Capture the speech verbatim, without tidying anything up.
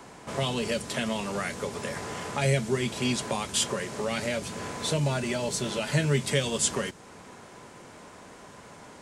Probably have ten on a rack over there. I have Ray Key's box scraper. I have somebody else's, a Henry Taylor scraper.